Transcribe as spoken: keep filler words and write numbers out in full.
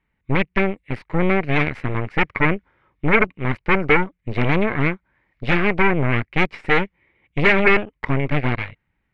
ᱢᱤᱫᱴᱟᱝ ᱥᱠᱩᱱᱟᱨ ᱨᱮᱭᱟᱜ ᱥᱟᱢᱟᱝ ᱥᱮᱫ ᱠᱷᱚᱱ ᱢᱩᱲᱩᱫ ᱢᱟᱥᱛᱩᱞ ᱫᱚ ᱡᱮᱞᱮᱧᱚᱜᱼᱟ, ᱡᱟᱦᱟᱸ ᱫᱚ ᱱᱚᱣᱟ ᱠᱮᱪ ᱥᱮ ᱤᱭᱟᱦᱳᱞ ᱠᱷᱚᱱ ᱵᱷᱮᱜᱟᱨᱟᱭ᱾